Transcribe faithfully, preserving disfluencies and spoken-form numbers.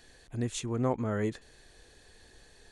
And if she were not married,